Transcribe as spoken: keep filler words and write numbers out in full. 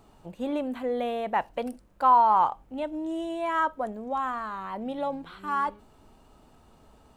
ที่ริมทะเลแบบเป็นเกาะเงียบๆหวานๆมีลมพัด